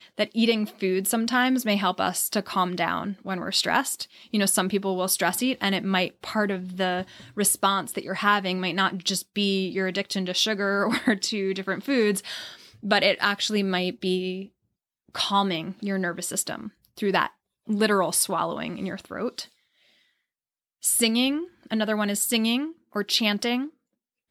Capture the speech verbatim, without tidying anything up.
that eating food sometimes may help us to calm down when we're stressed. You know, some people will stress eat, and it might, part of the response that you're having might not just be your addiction to sugar or to different foods, but it actually might be calming your nervous system through that literal swallowing in your throat. Singing, another one is singing or chanting.